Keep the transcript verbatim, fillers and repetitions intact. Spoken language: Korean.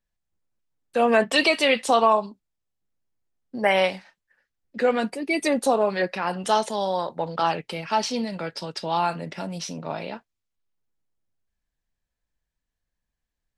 그러면 뜨개질처럼, 네. 그러면 뜨개질처럼 이렇게 앉아서 뭔가 이렇게 하시는 걸 더 좋아하는 편이신 거예요?